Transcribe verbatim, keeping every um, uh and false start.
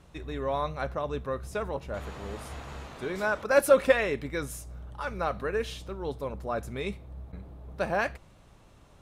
completely wrong. I probably broke several traffic rules doing that, but that's okay because I'm not British. The rules don't apply to me. What the heck?